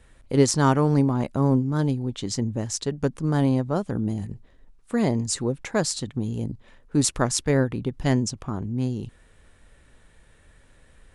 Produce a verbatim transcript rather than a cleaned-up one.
It is not only my own money which is invested, but the money of other men, friends who have trusted me and whose prosperity depends upon me.